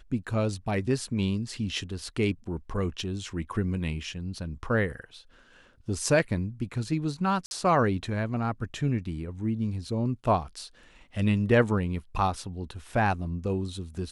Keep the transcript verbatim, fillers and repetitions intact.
because by this means he should escape reproaches, recriminations, and prayers. The second, because he was not sorry to have an opportunity of reading his own thoughts and endeavoring, if possible, to fathom those of this